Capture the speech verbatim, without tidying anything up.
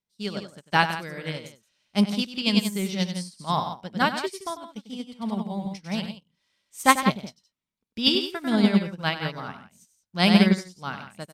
helix, if that's where it is, and keep the incision small, but not too small that the hematoma won't drain. Second, be familiar with Langer lines. Langer's lines. That's